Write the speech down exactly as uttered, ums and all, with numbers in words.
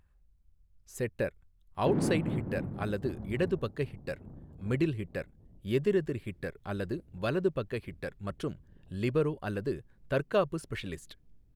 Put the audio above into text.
செட்டர், outside hitter அல்லது இடது பக்க ஹிட்டர், மிடில் ஹிட்டர், எதிரெதிர் ஹிட்டர் அல்லது வலது பக்க ஹிட்டர் மற்றும் லிபரோ அல்லது தற்காப்பு ஸ்பெஷலிஸ்ட்.